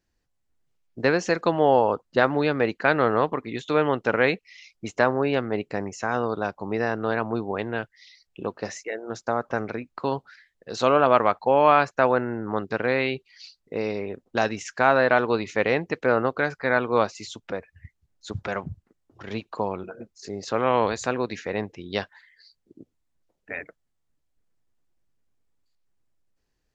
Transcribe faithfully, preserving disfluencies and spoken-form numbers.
Debe ser como ya muy americano, ¿no? Porque yo estuve en Monterrey y estaba muy americanizado, la comida no era muy buena, lo que hacían no estaba tan rico, eh, solo la barbacoa estaba en Monterrey, eh, la discada era algo diferente, pero no creas que era algo así súper, súper rico, la- sí, solo es algo diferente y ya. Pero